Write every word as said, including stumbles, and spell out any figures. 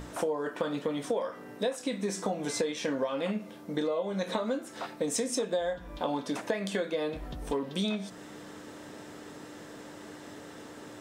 for twenty twenty-four? Let's keep this conversation running below in the comments, and since you're there, I want to thank you again for being